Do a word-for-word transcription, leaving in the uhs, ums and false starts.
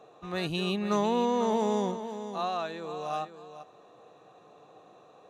महीनो आयो आ